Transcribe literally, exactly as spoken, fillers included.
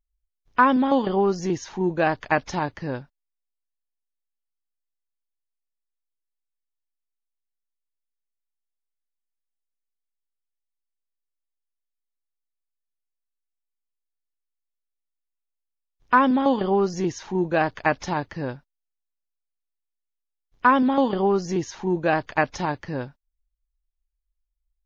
Amaurosis Fugak-Attacke. Amaurosis Fugak-Attacke. Amaurosis Fugak-Attacke.